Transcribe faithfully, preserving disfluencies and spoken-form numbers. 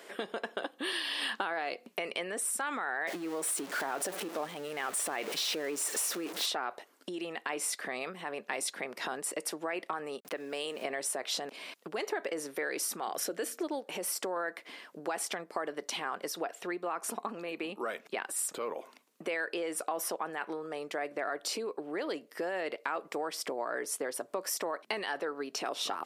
All right. And in the summer, you will see crowds of people hanging outside Sherry's Sweet Shop, eating ice cream, having ice cream cones. It's right on the, the main intersection. Winthrop is very small. So this little historic western part of the town is what, three blocks long maybe? Right. Yes. Total. There is also on that little main drag, there are two really good outdoor stores. There's a bookstore and other retail shops.